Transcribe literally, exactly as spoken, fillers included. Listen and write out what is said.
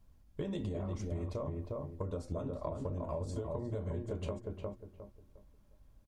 Wenige Jahre später wurde das Land auch von den Auswirkungen der Weltwirtschaft